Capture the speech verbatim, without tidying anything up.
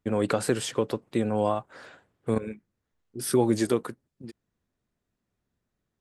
いうのを活かせる仕事っていうのは、うん、すごく持続、